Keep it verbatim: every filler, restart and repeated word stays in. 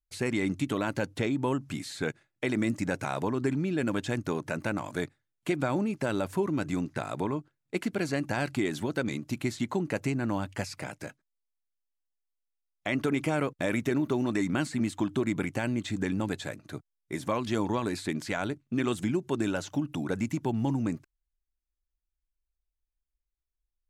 serie intitolata Table Piece, elementi da tavolo del millenovecentottantanove, che va unita alla forma di un tavolo e che presenta archi e svuotamenti che si concatenano a cascata. Anthony Caro è ritenuto uno dei massimi scultori britannici del Novecento e svolge un ruolo essenziale nello sviluppo della scultura di tipo monumentale.